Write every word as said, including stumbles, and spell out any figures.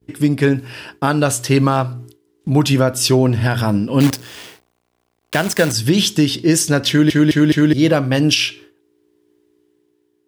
Blickwinkeln an das Thema Motivation heran. Und ganz, ganz wichtig ist natürlich, natürlich, natürlich jeder Mensch